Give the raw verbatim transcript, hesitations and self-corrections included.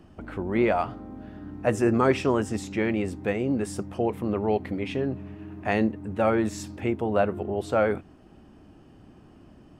A career. As emotional as this journey has been, the support from the Royal Commission and those people that have also